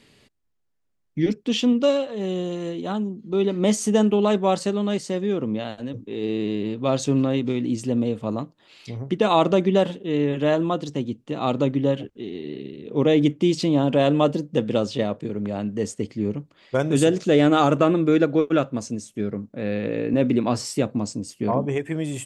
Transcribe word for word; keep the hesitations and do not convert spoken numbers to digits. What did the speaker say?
Yurt dışında e, yani böyle Messi'den dolayı Barcelona'yı seviyorum yani. E, Barcelona'yı böyle izlemeyi falan. Hı hı. Bir de Arda Güler e, Real Madrid'e gitti. Arda Güler e, oraya gittiği için yani Real Madrid de biraz şey yapıyorum yani destekliyorum. Ben de se- Özellikle yani Arda'nın böyle gol atmasını istiyorum. E, ne bileyim asist yapmasını istiyorum. Abi hepimiz